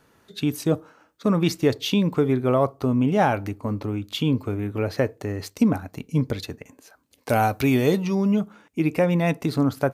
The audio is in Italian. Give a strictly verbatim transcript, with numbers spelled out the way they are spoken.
esercizio sono visti a cinque virgola otto miliardi contro i cinque virgola sette stimati in precedenza. Tra aprile e giugno i ricavi netti sono stati